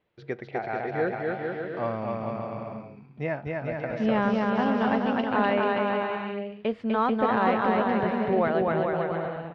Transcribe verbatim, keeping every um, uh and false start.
Just get the kids out of here. Um, yeah, yeah, yeah. Yeah, yeah. I don't know. I think I. It's not that I. I before like.